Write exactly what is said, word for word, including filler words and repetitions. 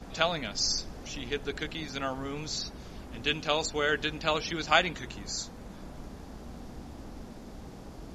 telling us. She hid the cookies in our rooms and didn't tell us where, didn't tell us she was hiding cookies.